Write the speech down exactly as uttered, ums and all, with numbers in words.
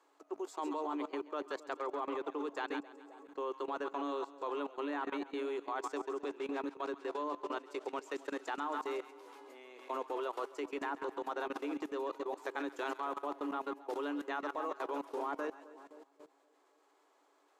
যতটুকু সম্ভব আমি হেল্প করার চেষ্টা করবো আমি যতটুকু জানি। তো তোমাদের কোনো প্রবলেম হলে আমি এই হোয়াটসঅ্যাপ গ্রুপের লিঙ্ক আমি তোমাদের দেবো, তোমরা নিচে কমেন্ট সেকশনে জানাও যে কোনো প্রবলেম হচ্ছে কি না। তো তোমাদের আমি লিঙ্কটি দেবো এবং সেখানে জয়েন হওয়ার পর তোমরা আমাদের প্রবলেম জানাতে পারো এবং তোমাদের